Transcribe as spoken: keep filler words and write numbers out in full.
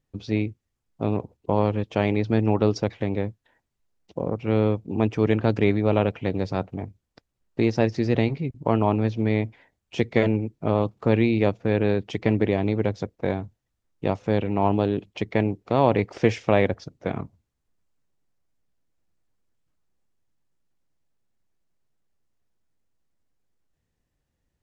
सब्जी अ, और चाइनीज़ में नूडल्स रख लेंगे, और मंचूरियन का ग्रेवी वाला रख लेंगे साथ में। तो ये सारी चीज़ें रहेंगी, और नॉन वेज में चिकन करी या फिर चिकन बिरयानी भी रख सकते हैं, या फिर नॉर्मल चिकन का और एक फ़िश फ्राई रख सकते हैं।